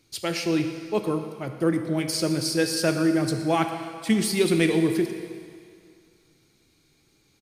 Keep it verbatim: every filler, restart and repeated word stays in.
especially Booker had thirty points, seven assists, seven rebounds, a block, two steals, and made over fifty.